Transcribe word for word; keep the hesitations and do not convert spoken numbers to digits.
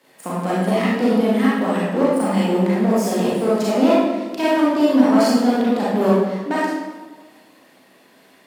Phỏng vấn với hãng tin Yonhap của Hàn Quốc vào ngày bốn tháng một giờ địa phương cho biết, theo thông tin mà Washington thu thập được,